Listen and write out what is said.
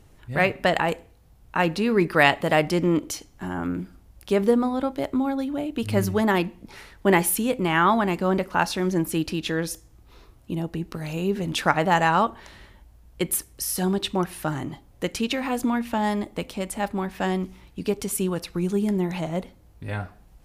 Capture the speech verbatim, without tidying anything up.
yeah. right? But I, I do regret that I didn't um, give them a little bit more leeway, because mm. when I, when I see it now, when I go into classrooms and see teachers, you know, be brave and try that out, it's so much more fun. The teacher has more fun. The kids have more fun. You get to see what's really in their head. Yeah.